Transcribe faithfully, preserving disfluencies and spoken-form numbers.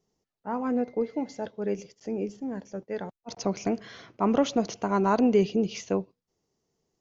Баавгаанууд гүйлхэн усаар хүрээлэгдсэн элсэн арлуу дээр одоор цуглан бамруулш нууцтайгаа наран дээх нь ихсэв.